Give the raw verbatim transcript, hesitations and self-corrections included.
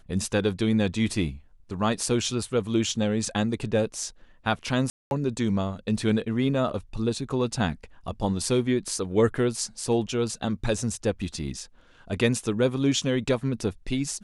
Instead of doing their duty, the Right Socialist Revolutionaries and the cadets have transformed the Duma into an arena of political attack upon the Soviets of workers, soldiers and peasants' deputies, against the revolutionary government of peace